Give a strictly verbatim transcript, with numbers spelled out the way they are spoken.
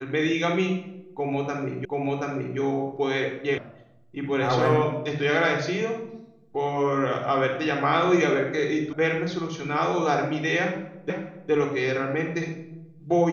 me diga a mí cómo también, cómo también yo puedo llegar. Y por Ah, bueno. eso estoy agradecido por haberte llamado y haber que, y tú haberme solucionado, dar mi idea de, de lo que realmente voy